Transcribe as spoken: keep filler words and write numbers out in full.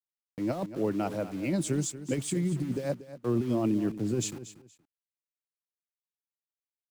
up or not have the answers, make sure you do that early on in your position.